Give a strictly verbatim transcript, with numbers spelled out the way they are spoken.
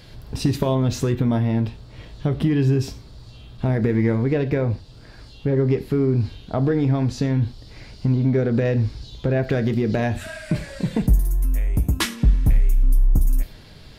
She's falling asleep in my hand. How cute is this? Alright, baby girl, we gotta go. We gotta go get food. I'll bring you home soon, and you can go to bed, but after I give you a bath.